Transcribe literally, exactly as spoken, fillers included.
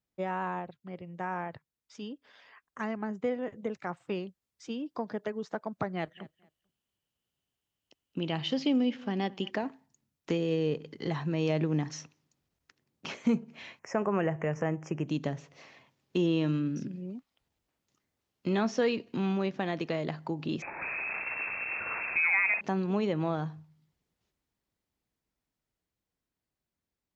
merendar, ¿sí? Además del, del café, ¿sí? ¿Con qué te gusta acompañarlo? Mira, yo soy muy fanática de las medialunas. Son como las croissants chiquititas. Y mm, Sí. no soy muy fanática de las cookies. Están muy de moda.